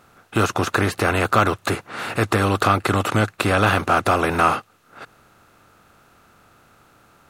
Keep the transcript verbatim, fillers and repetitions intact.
Joskus Kristiania kadutti, ettei ollut hankkinut mökkiä lähempää Tallinnaa.